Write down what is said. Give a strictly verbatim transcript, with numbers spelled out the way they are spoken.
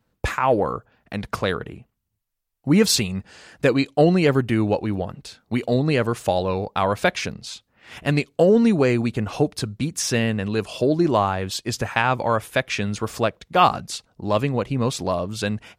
power, and clarity. We have seen that we only ever do what we want. We only ever follow our affections. And the only way we can hope to beat sin and live holy lives is to have our affections reflect God's, loving what He most loves and